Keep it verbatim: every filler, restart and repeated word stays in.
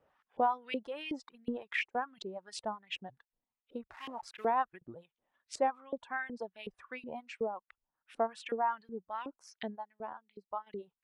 While we gazed in the extremity of astonishment, he passed rapidly several turns of a three-inch rope, first around his box and then around his body.